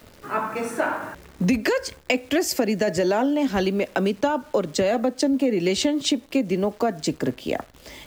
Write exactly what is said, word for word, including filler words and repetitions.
आपके साथ। दिग्गज एक्ट्रेस फरीदा जलाल ने हाल ही में अमिताभ और जया बच्चन के रिलेशनशिप के दिनों का जिक्र किया।